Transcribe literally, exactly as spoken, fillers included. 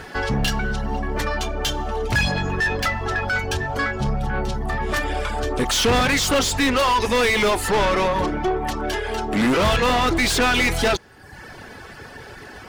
Εξόριστο στην όγδοη λεωφόρο, πληρώνω της αλήθειας